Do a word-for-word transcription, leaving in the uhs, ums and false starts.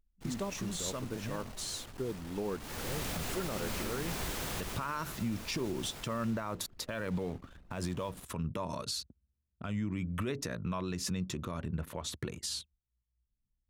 He stopped himself with a sharp, "Good Lord, Craig, we're not a jury." The path you chose turned out terrible, as it often does, and you regretted not listening to God in the first place.